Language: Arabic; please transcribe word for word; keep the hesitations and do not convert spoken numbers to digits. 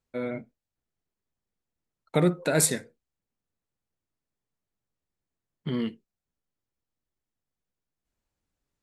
آه، قارة آسيا. مم.